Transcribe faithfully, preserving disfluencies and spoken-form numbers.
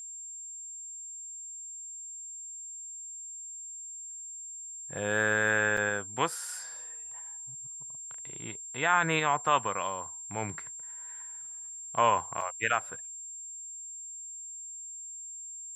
أه بص، ي- يعني يعتبر اه ممكن. اه اه بيلعب في